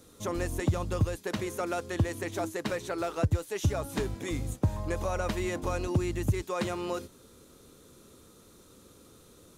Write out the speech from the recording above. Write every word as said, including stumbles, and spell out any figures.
En essayant de rester pisse à la télé, c'est chasse et pêche, à la radio c'est chiasse et pisse. N'est pas la vie épanouie du citoyen mode.